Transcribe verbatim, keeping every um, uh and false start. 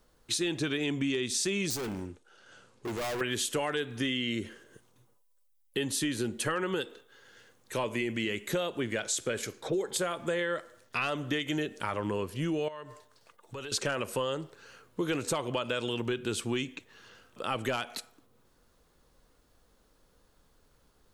Into the N B A season, we've already started the in-season tournament called the N B A Cup. We've got special courts out there. I'm digging it. I don't know if you are, but it's kind of fun. We're going to talk about that a little bit this week. I've got